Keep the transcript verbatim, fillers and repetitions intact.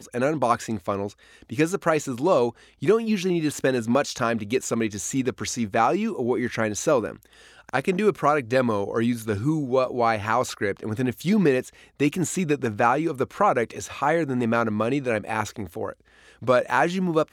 and unboxing funnels, because the price is low, you don't usually need to spend as much time to get somebody to see the perceived value of what you're trying to sell them. I can do a product demo or use the who, what, why, how script, and within a few minutes, they can see that the value of the product is higher than the amount of money that I'm asking for it. But as you move up